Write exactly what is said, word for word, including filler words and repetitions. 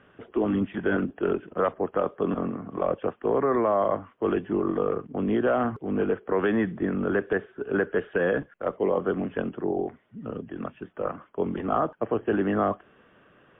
Este un incident raportat până la această oră la Colegiul Unirea, un elev provenit din L P S, acolo avem un centru din acesta combinat, a fost eliminat